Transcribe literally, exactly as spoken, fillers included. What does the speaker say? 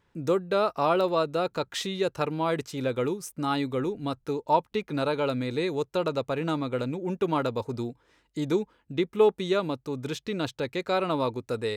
ದೊಡ್ಡ, ಆಳವಾದ ಕಕ್ಷೀಯ ಥರ್ಮಾಯ್ಡ್ ಚೀಲಗಳು, ಸ್ನಾಯುಗಳು ಮತ್ತು ಆಪ್ಟಿಕ್ ನರಗಳ ಮೇಲೆ ಒತ್ತಡದ ಪರಿಣಾಮಗಳನ್ನು ಉಂಟುಮಾಡಬಹುದು, ಇದು ಡಿಪ್ಲೋಪಿಯಾ ಮತ್ತು ದೃಷ್ಟಿ ನಷ್ಟಕ್ಕೆ ಕಾರಣವಾಗುತ್ತದೆ.